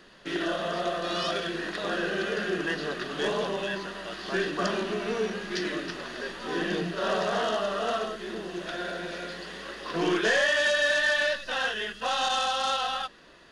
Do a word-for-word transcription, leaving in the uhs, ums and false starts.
खुले